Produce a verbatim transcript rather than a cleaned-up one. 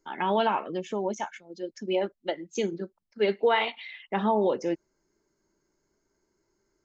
啊。然后我姥姥就说我小时候就特别文静，就特别乖，然后我就